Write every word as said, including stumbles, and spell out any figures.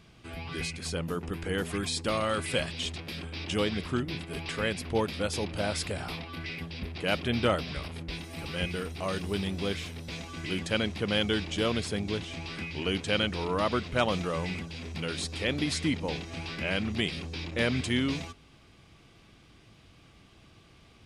This December, prepare for Star-Fetched. Join the crew of the transport vessel Pascal. Captain Darbnov, Commander Ardwin English, Lieutenant Commander Jonas English, Lieutenant Robert Palindrome, Nurse Candy Steeple, and me, M two